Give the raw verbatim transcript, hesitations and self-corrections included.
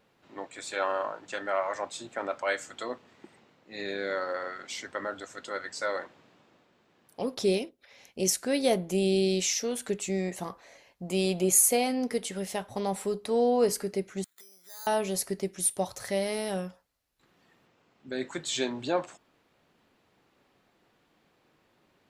Donc c'est un, une caméra argentique, un appareil photo. Et euh, je fais pas mal de photos avec ça, ouais. Ok. Est-ce qu'il y a des choses que tu... Enfin, des, des scènes que tu préfères prendre en photo? Est-ce que t'es plus paysage? Est-ce que t'es plus portrait? euh Bah écoute, j'aime bien